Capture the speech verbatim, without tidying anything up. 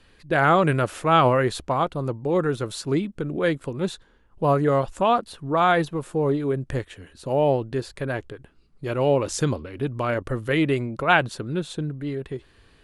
down in a flowery spot on the borders of sleep and wakefulness, while your thoughts rise before you in pictures, all disconnected, yet all assimilated by a pervading gladsomeness and beauty.